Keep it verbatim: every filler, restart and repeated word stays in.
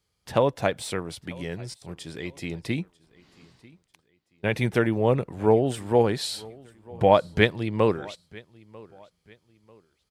teletype service begins, which is A T and T. nineteen thirty-one, Rolls-Royce bought Bentley Motors.